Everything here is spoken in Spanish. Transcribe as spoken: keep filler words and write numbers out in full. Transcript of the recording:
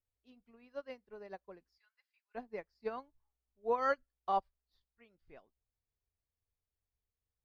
incluido dentro de la colección de figuras de acción World of Springfield.